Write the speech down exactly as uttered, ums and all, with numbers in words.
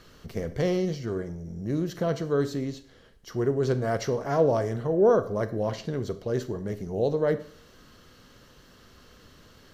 campaigns, during news controversies, Twitter was a natural ally in her work. Like Washington, it was a place where making all the right